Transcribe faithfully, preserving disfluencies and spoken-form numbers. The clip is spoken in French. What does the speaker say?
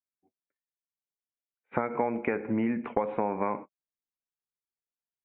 cinquante-quatre mille trois cent vingt.